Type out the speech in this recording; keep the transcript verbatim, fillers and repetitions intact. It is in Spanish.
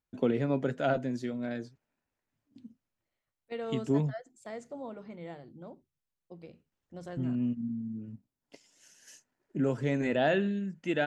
el colegio no prestas atención a eso. Pero, ¿Y o sea, tú? ¿sabes, sabes como lo general, ¿no? ¿O qué? No sabes nada. Mm, lo general,